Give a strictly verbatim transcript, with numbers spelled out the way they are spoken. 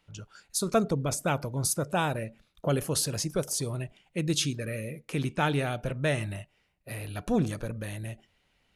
È soltanto bastato constatare quale fosse la situazione e decidere che l'Italia per bene, eh, la Puglia per bene,